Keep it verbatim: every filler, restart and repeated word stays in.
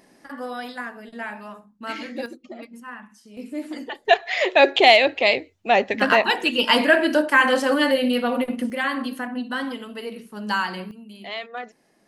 Il lago, il lago, il lago, ma proprio senza Ok. pensarci. Ok, ok, vai, tocca No, a a te. parte che hai proprio toccato, cioè una delle mie paure più grandi, farmi il bagno e non vedere il fondale, quindi... Eh, immagino.